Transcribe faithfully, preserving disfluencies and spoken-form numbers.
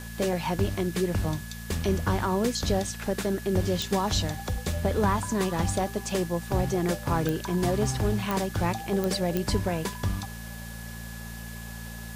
They are heavy and beautiful. And I always just put them in the dishwasher. But last night I set the table for a dinner party and noticed one had a crack and was ready to break.